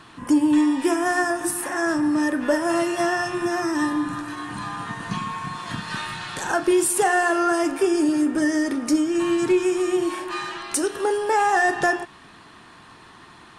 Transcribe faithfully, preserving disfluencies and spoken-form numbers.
Tinggal samar bayangan, tak bisa lagi berdiri untuk menatap